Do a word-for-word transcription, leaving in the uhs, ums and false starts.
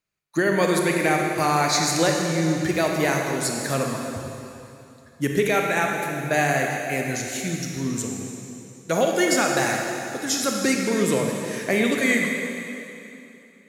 Grandmother's making apple pie. She's letting you pick out the apples and cut them up. You pick out an apple from the bag, and there's a huge bruise on it. The whole thing's not bad, but there's just a big bruise on it. And you look at your